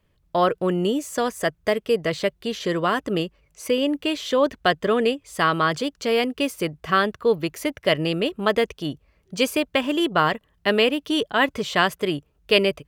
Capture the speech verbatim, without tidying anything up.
और उन्नीस सौ सत्तर के दशक की शुरुआत में सेन के शोधपत्रों ने सामाजिक चयन के सिद्धांत को विकसित करने में मदद की, जिसे पहली बार अमेरिकी अर्थशास्त्री केनेथ